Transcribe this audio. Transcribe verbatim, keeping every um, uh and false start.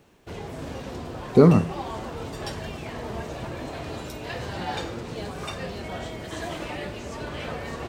Değil mi?